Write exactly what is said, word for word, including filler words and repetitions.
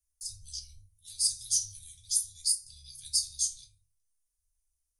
Major i el Centre Superior d'Estudis de la Defensa Nacional.